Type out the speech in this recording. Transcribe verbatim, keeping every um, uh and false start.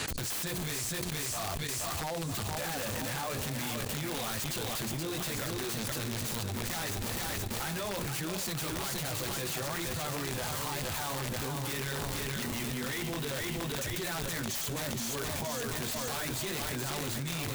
specific, specific uh, columns of data and how it can be utilized to, to really take our business to the next level. Guys, guys, I know if you're listening to a podcast like this, you're already probably that high-powered go-getter. You, you, you're able to able to get out there and sweat and work hard. Because I get it, because that was me.